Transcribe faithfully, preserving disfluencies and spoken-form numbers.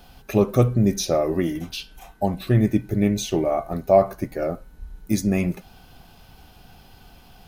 Klokotnitsa Ridge on Trinity Peninsula, Antarctica is named